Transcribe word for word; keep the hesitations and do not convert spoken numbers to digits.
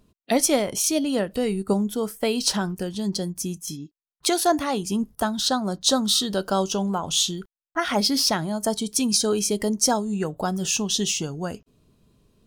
而且谢丽尔对于工作非常的认真积极，就算他已经当上了正式的高中老师，他还是想要再去进修一些跟教育有关的硕士学位。